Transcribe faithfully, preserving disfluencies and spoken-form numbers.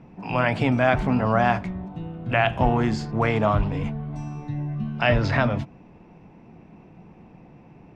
When I came back from Iraq, that always weighed on me. I was having